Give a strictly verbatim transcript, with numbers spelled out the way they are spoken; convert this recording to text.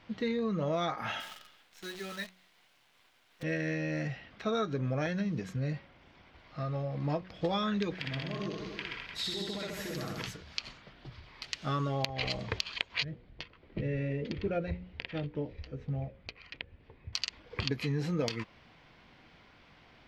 っていうのは、通常ね、えー、ただでもらえないんですね。あの、ま、保安力守る仕事が必要なんです。あのー、ね、えー、いくらね、ちゃんと、その、別に盗んだわけ